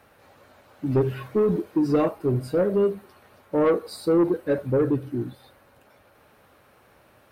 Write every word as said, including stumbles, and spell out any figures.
The food is often served or sold at barbecues.